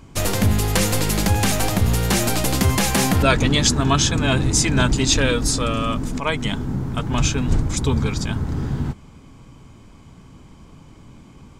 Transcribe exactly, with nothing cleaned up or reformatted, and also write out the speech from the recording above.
Да, конечно, машины сильно отличаются в Праге от машин в Штутгарте.